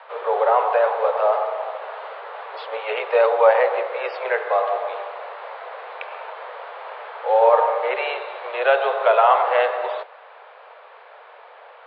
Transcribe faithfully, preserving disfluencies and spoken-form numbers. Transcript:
programme तय हुआ था उसमें यही तय हुआ है कि बीस मिनट बात होगी और मेरी मेरा जो कलाम है उस